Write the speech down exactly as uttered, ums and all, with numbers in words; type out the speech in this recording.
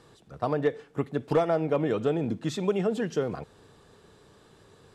다만 이제 그렇게 이제 불안한 감을 여전히 느끼신 분이 현실적으로 많.